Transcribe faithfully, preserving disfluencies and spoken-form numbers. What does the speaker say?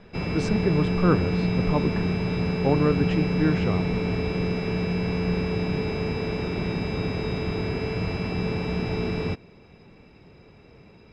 The second was Purvis, the publican, owner of the chief beer shop.